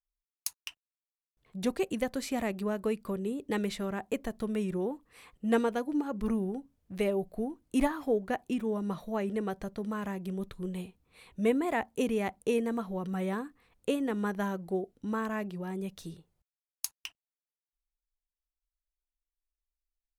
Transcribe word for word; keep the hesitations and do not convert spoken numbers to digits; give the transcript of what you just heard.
Njũkĩ ithatũ cia rangi wa ngoikoni na mĩcora ĩtatũ mĩirũ na mathagu ma buruu theũku irahũnga irũa mahũa-inĩ matatũ ma rangi mũtune. Mĩmera ĩrĩa ĩna mahũa maya ĩna mathangũ ma rangi wa nyeki.